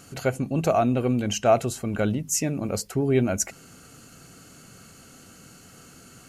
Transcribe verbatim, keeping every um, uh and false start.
betreffen unter anderem den Status von Galizien und Asturien als